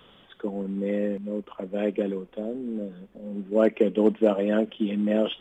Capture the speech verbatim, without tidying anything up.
ce qu'on met notre vague à l'automne. On voit qu'il y a d'autres variants qui émergent